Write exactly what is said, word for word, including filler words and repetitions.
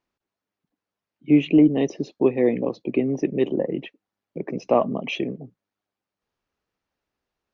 Usually noticeable hearing loss begins in middle age, but can start much sooner.